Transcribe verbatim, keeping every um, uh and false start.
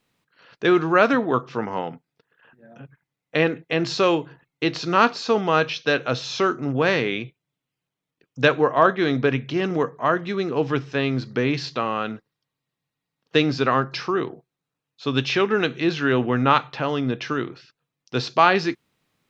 They would rather work from home. Yeah. And and so it's not so much that a certain way that we're arguing, but again, we're arguing over things based on things that aren't true. So the children of Israel were not telling the truth. The spies